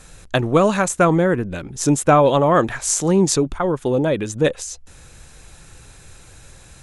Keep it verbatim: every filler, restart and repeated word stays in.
And well hast thou merited them, since thou unarmed hast slain so powerful a knight as this.